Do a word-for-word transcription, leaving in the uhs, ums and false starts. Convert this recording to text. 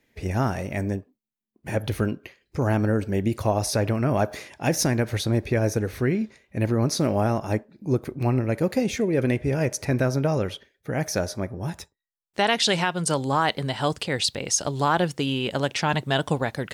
P I and then have different parameters, maybe costs. I don't know. I've, I've signed up for some A P Is that are free. And every once in a while, I look at one and like, okay, sure, we have an A P I. It's ten thousand dollars for access. I'm like, what? That actually happens a lot in the healthcare space. A lot of the electronic medical record